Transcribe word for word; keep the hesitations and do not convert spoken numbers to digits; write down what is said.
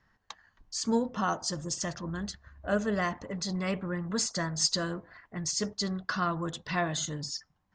Small parts of the settlement overlap into neighbouring Wistandstow and Sibdin Carwood parishes.